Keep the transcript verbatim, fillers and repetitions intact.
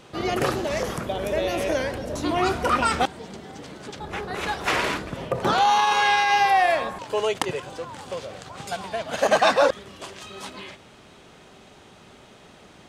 Lên đâu xuống đấy? Lên đâu xuống đấy?この池で勝ちそうだね。なんでだよ。